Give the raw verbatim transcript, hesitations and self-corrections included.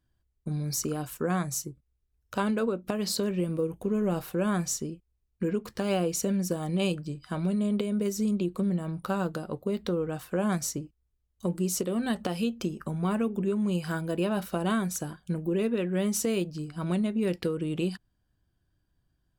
omunsi ya France kandi obwe Paris orurembo rukuru rwa France rurikutayayisa emizaano egi hamwe n'endembe ezindi ikumi na mukaaga okwetooroora France, ogwisireho na Tahiti omwaro oguri omu ihanga ry'Abafaransa nigureebererwa ensi egi hamwe n'ebyetooriire.